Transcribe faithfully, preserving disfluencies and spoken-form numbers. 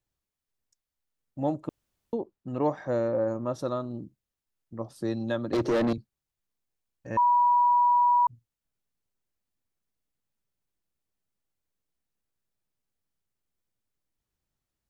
ممكن نروح آه، مثلا نروح فين، نعمل ايه تاني؟ آه،